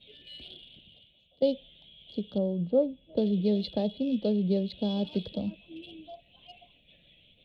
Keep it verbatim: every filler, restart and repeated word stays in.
Tactical Joy, тоже девочка. Афина, тоже девочка. А ты кто?